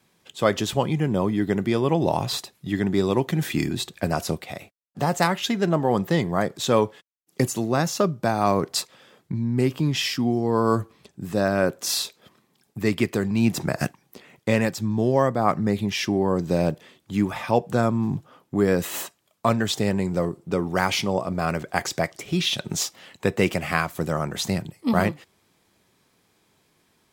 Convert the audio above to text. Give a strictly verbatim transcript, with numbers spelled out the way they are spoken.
So I just want you to know you're going to be a little lost. You're going to be a little confused, and that's okay. That's actually the number one thing, right? So it's less about making sure that they get their needs met. And it's more about making sure that you help them with understanding the, the rational amount of expectations that they can have for their understanding, mm-hmm. right?